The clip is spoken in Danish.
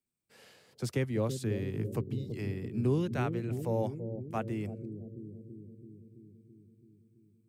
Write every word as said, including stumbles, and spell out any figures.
Så skal vi også øh, forbi øh, noget, der vel for, var det